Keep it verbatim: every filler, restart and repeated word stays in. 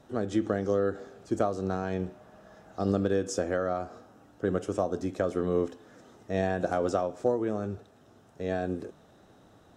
My Jeep Wrangler two thousand nine Unlimited Sahara, pretty much with all the decals removed, and I was out four-wheeling and